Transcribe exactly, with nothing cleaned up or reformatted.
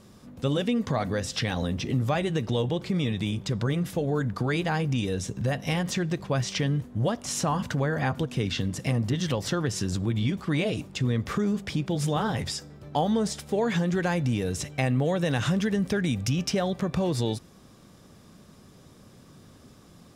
The Living Progress Challenge invited the global community to bring forward great ideas that answered the question, what software applications and digital services would you create to improve people's lives? Almost four hundred ideas and more than one hundred thirty detailed proposals